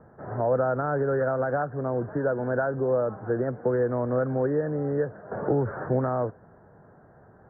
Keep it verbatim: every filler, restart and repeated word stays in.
Ahora nada, quiero llegar a la casa, una duchita, comer algo, hace tiempo que no, no duermo bien y es uf, una